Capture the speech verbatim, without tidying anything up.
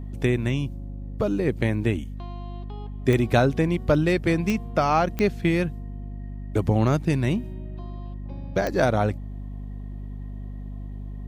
ते नहीं पल्ले पैंदे ही। तेरी गल ते नहीं पल्ले पैंदी, तार के फेर दबाउणा ते नहीं, बह जा रल।